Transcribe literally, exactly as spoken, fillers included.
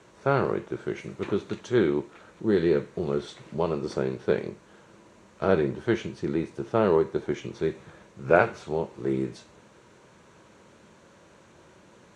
thyroid deficient, because the two really are almost one and the same thing. Iodine deficiency leads to thyroid deficiency. That's what leads